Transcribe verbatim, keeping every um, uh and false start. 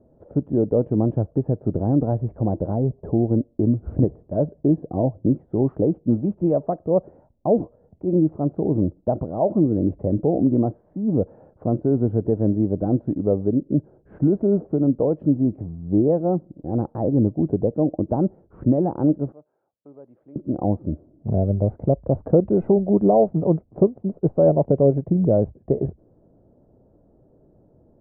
führt die deutsche Mannschaft bisher zu dreiunddreißig Komma drei Toren im Schnitt. Das ist auch nicht so schlecht. Ein wichtiger Faktor, auch gegen die Franzosen. Da brauchen sie nämlich Tempo, um die massive französische Defensive dann zu überwinden. Schlüssel für einen deutschen Sieg wäre eine eigene gute Deckung und dann schnelle Angriffe über die flinken Außen. Ja, wenn das klappt, das könnte schon gut laufen. Und fünftens ist da ja noch der deutsche Teamgeist. Der ist